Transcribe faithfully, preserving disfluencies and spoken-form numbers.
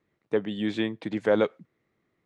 that we're using to develop